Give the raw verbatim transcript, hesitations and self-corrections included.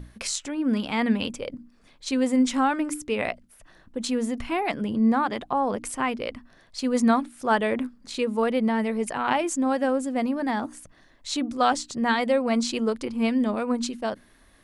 extremely animated. She was in charming spirits, but she was apparently not at all excited. She was not fluttered. She avoided neither his eyes nor those of anyone else. She blushed neither when she looked at him nor when she felt